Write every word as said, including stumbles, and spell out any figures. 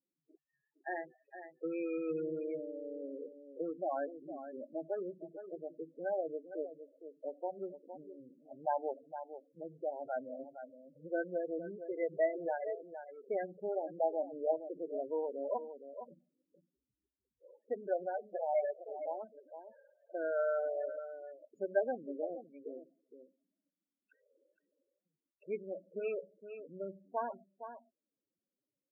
Eh, e, e no, no, ma poi io sono stata affezionata perché quando andavo, andavo non giovane, quando ero libera e bella, che ancora andavo a New York per lavoro, sembra un'altra epoca, sono andata a New York, che, che, che non fa, fa